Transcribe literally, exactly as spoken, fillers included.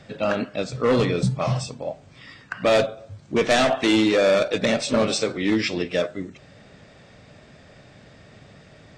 done as early as possible. But without the uh, advance notice that we usually get, we would